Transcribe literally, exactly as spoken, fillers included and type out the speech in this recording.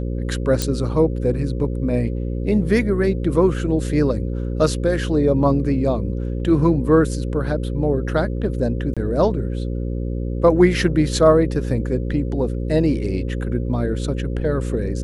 expresses a hope that his book may invigorate devotional feeling, especially among the young, to whom verse is perhaps more attractive than to their elders. But we should be sorry to think that people of any age could admire such a paraphrase